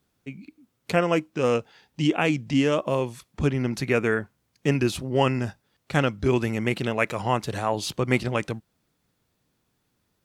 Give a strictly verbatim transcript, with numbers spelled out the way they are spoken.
kind of like the the idea of putting them together in this one kind of building and making it like a haunted house, but making it like the